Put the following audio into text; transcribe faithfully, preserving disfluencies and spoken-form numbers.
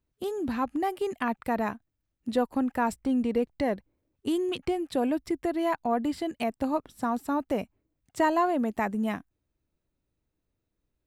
ᱤᱧ ᱵᱷᱟᱵᱽᱱᱟ ᱜᱤᱧ ᱟᱴᱠᱟᱨᱟ ᱡᱚᱠᱷᱚᱱ ᱠᱟᱥᱴᱤᱝ ᱰᱤᱨᱮᱠᱴᱚᱨ ᱤᱧ ᱢᱤᱫᱴᱟᱝ ᱪᱚᱞᱚᱛ ᱪᱤᱛᱟᱹᱨ ᱨᱮᱭᱟᱜ ᱚᱰᱤᱥᱚᱱ ᱮᱛᱚᱦᱚᱵ ᱥᱟᱶ ᱥᱟᱶᱛᱮ ᱪᱟᱞᱟᱣᱮ ᱢᱮᱛᱟᱫᱤᱧᱟ ᱾